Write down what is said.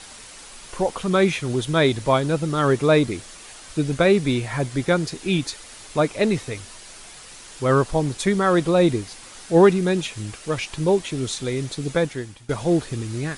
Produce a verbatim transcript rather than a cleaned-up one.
Proclamation was made by another married lady that the baby had begun to eat like anything, whereupon the two married ladies already mentioned rushed tumultuously into the bedroom to behold him in the act.